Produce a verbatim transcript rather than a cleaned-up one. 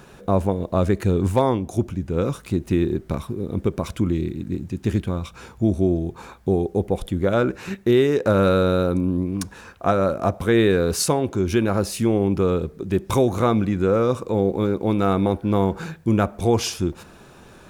avant, avec vingt groupes leaders qui étaient par, un peu par tous les, les, les territoires ruraux au, au Portugal. Et euh, après cinq générations de, des programmes leaders, on, on a maintenant une approche